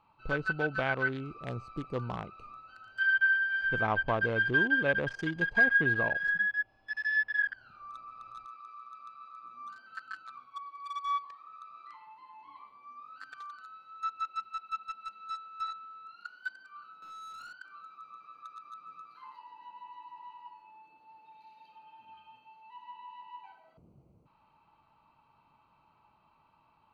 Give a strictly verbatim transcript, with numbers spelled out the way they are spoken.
placeable battery, and speaker mic. Without further ado, let us see the test result.